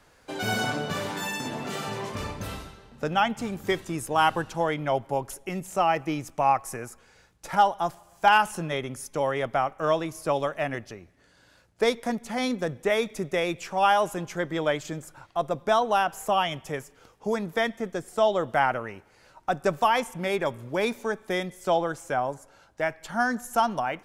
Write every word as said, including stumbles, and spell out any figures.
The nineteen fifties laboratory notebooks inside these boxes tell a fascinating story about early solar energy. They contain the day-to-day trials and tribulations of the Bell Labs scientists who invented the solar battery, a device made of wafer-thin solar cells that turn sunlight